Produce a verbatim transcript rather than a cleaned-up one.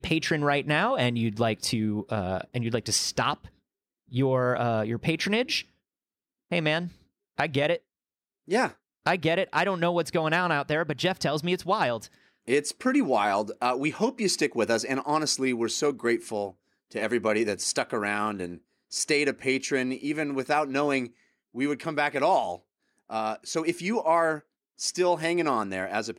patron right now and you'd like to uh, and you'd like to stop your uh, your patronage, hey man, I get it. Yeah, I get it. I don't know what's going on out there, but Jeff tells me it's wild. It's pretty wild. Uh, we hope you stick with us, and honestly, we're so grateful to everybody that stuck around and stayed a patron, even without knowing we would come back at all. Uh, so if you are still hanging on there as a